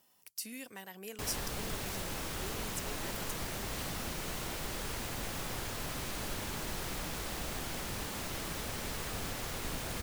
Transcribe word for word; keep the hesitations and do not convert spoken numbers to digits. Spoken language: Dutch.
lectuur, maar daarmee lossen we het onderliggende probleem niet op. En dat